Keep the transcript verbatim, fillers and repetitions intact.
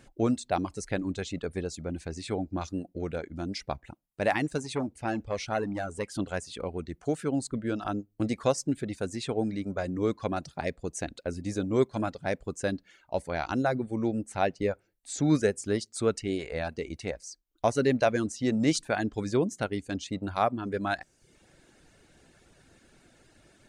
Und da macht es keinen Unterschied, ob wir das über eine Versicherung machen oder über einen Sparplan. Bei der einen Versicherung fallen pauschal im Jahr sechsunddreißig Euro Depotführungsgebühren an und die Kosten für die Versicherung liegen bei null Komma drei Prozent. Also diese null Komma drei Prozent auf euer Anlagevolumen zahlt ihr zusätzlich zur T E R der E T Fs. Außerdem, da wir uns hier nicht für einen Provisionstarif entschieden haben, haben wir mal